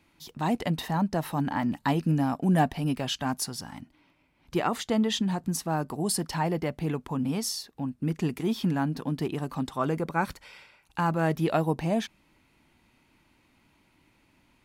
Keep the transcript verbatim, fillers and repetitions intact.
weit entfernt davon, ein eigener, unabhängiger Staat zu sein. Die Aufständischen hatten zwar große Teile der Peloponnes und Mittelgriechenland unter ihre Kontrolle gebracht, aber die europäischen